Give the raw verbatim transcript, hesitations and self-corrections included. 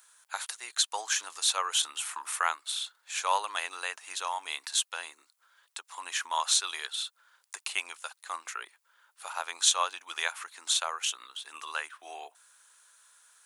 After the expulsion of the Saracens from France, Charlemagne led his army into Spain to punish Marsilius, the king of that country, for having sided with the African Saracens in the late war.